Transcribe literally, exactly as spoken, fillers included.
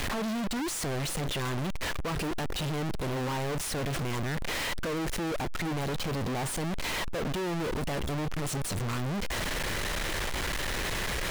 "How do you do, sir?" said Johnny, walking up to him in a wild sort of manner, going through a premeditated lesson, but doing it without any presence of mind.